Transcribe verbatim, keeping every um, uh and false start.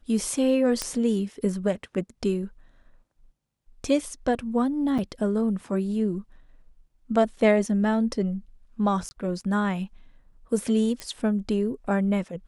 You say your sleeve is wet with dew. 'Tis but one night alone for you, but there's a mountain, moss grows nigh, whose leaves from dew are never